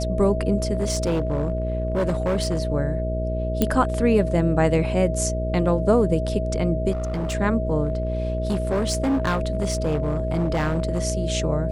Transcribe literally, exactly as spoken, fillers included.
broke into the stable where the horses were. He caught three of them by their heads, and although they kicked and bit and trampled, he forced them out of the stable and down to the seashore.